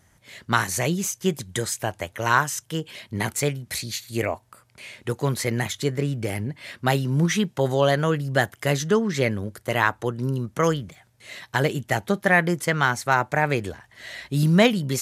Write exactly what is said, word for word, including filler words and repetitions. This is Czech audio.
Má zajistit dostatek lásky na celý příští rok. Dokonce na Štědrý den mají muži povoleno líbat každou ženu, která pod ním projde. Ale i tato tradice má svá pravidla. Jí-li by